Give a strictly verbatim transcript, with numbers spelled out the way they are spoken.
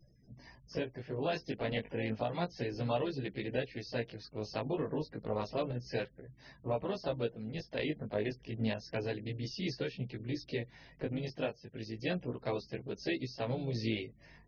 Церковь и власти, по некоторой информации, заморозили передачу Исаакиевского собора Русской Православной Церкви. Вопрос об этом не стоит на повестке дня, сказали би би си источники, близкие к администрации президента, руководству эр бэ цэ и самому музее.